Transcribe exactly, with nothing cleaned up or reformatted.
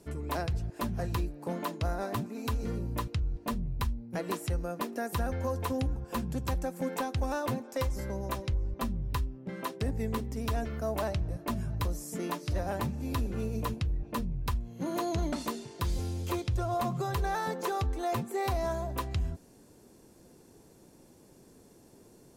tulacha aliko mbali. Alisema mtazako tungu tutatafuta kwa mateso. Baby miti ya kawaida usijali. mm. Kidogo na chokletea